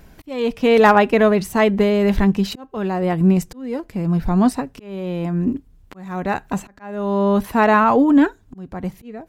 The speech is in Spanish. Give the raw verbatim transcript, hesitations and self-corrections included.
Y es que la Biker Oversight de, de Frankie Shop o la de Acne Studios, que es muy famosa, que pues ahora ha sacado Zara una muy parecida,